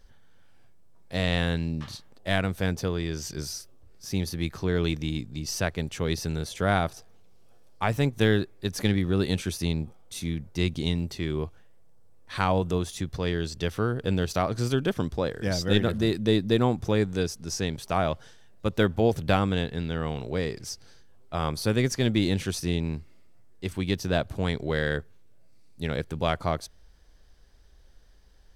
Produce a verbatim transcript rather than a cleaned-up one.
And Adam Fantilli is, is seems to be clearly the, the second choice in this draft. I think there it's going to be really interesting to dig into how those two players differ in their style, because they're different players. Yeah, very they don't different. They, they they don't play this the same style, but they're both dominant in their own ways. Um, so I think it's going to be interesting if we get to that point where, you know, if the Blackhawks